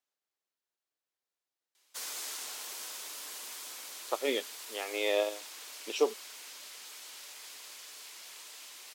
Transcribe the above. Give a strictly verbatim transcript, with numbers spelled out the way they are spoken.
صحيح، يعني آه، نشوف